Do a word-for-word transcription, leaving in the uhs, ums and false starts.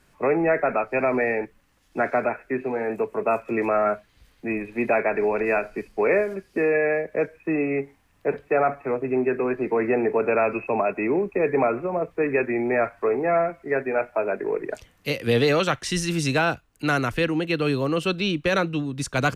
χρόνια. Καταφέραμε να κατακτήσουμε το πρωτάθλημα της Β' κατηγορίας της ΠΟΕΛ και έτσι, έτσι αναπτυρώθηκε και το ηθικό γενικότερα του σωματείου και ετοιμαζόμαστε για τη νέα χρονιά για την Α' κατηγορία. Ε, βεβαίως, αξίζει φυσικά να αναφέρουμε και το γεγονός ότι πέραν του, της κατάκτησης